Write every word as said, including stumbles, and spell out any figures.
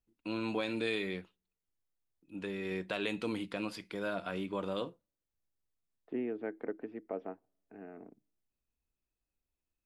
un buen de, de talento mexicano se queda ahí guardado. Sí, o sea, creo que sí pasa. Eh,